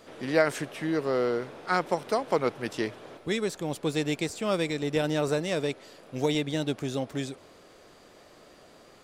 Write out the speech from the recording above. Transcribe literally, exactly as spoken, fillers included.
Il y a un futur euh, important pour notre métier. Oui, parce qu'on se posait des questions avec les dernières années, avec, on voyait bien de plus en plus